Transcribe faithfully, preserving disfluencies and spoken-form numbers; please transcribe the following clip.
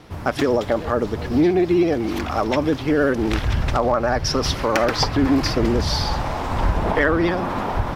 I feel like I'm part of the community, and I love it here, and I want access for our students in this area.